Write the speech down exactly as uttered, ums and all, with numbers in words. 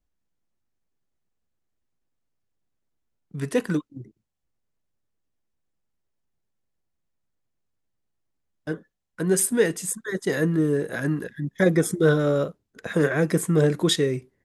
بتاكلوا إيه؟ انا سمعت سمعت عن عن عن حاجه اسمها حاجه اسمها الكشري.